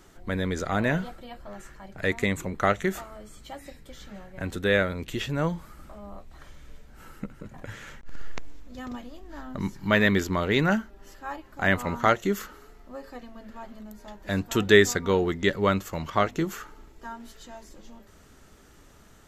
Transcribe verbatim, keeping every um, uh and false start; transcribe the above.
My name is Anya. I came from Kharkiv, and today I'm in Chisinau. My name is Marina. I am from Kharkiv, and two days ago we get, went from Kharkiv.